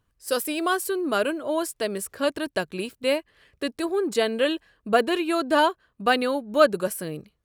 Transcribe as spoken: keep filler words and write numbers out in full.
سوسیما سُنٛد مرُن اوس تٔمِس خٲطرٕ تکلیف دہ تہٕ تِہنٛد جنرل بھدریودھا بنیٛوو بۄدھ گۄسٲنۍ۔